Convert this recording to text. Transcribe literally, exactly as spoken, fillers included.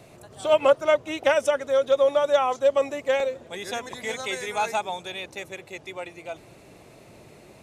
ਸੋ ਮਤਲਬ ਕੀ ਕਹਿ ਸਕਦੇ ਹੋ ਜਦੋਂ ਉਹਨਾਂ ਦੇ ਆਪਦੇ ਬੰਦੇ ਕਹਿ ਰਹੇ ਭਾਈ ਸਾਹਿਬ ਕੇਜਰੀਵਾਲ ਸਾਹਿਬ ਆਉਂਦੇ ਨੇ ਇੱਥੇ ਫਿਰ ਖੇਤੀਬਾੜੀ ਦੀ ਗੱਲ